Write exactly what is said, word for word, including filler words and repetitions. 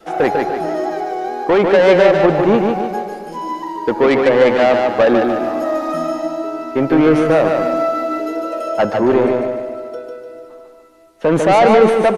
कोई कहेगा बुद्धि तो कोई कहेगा बल, किंतु ये सब अधूरे। संसार में सब